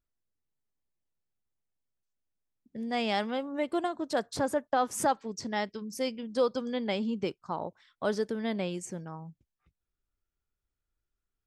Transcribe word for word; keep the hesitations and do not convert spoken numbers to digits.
नहीं यार, मैं मेरे को ना कुछ अच्छा सा टफ सा पूछना है तुमसे, जो तुमने नहीं देखा हो और जो तुमने नहीं सुना हो।